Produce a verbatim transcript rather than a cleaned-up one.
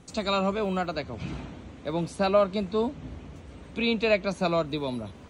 Colour হবে, ওন্নাটা দেখাও। এবং সালোয়ার কিন্তু প্রিন্টের একটা সালোয়ার দিব আমরা।